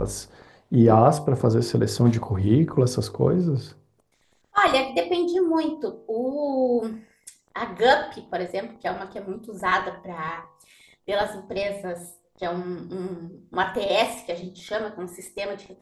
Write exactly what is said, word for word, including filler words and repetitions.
I As para fazer seleção de currículo, essas coisas? Olha, depende muito. O, a Gup, por exemplo, que é uma que é muito usada pra, pelas empresas, que é um, um, um A T S, que a gente chama, que é um sistema de